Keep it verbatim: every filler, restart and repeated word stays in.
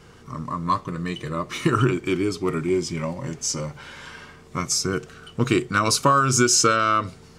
I'm, I'm not going to make it up here. It, it is what it is, you know. It's uh, that's it. Okay, now as far as this uh,